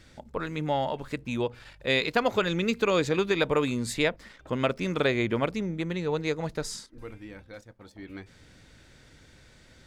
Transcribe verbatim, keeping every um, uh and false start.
por el mismo objetivo. Eh, estamos con el ministro de Salud de la provincia, con Martín Regueiro. Martín, bienvenido, buen día, ¿cómo estás? Buenos días, gracias por recibirme.